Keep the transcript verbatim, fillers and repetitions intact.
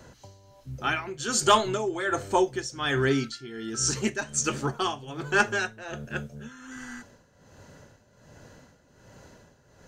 I just don't know where to focus my rage here, you see? That's the problem.